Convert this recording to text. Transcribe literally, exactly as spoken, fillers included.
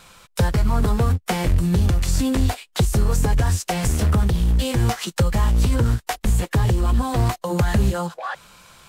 食べ物持って海の岸にキスを探してそこにいる人が言う世界はもう終わるよ。